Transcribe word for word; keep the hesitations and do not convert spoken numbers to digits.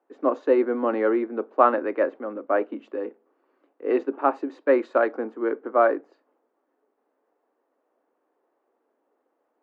It's not saving money or even the planet that gets me on the bike each day. It is the passive space cycling to work provides.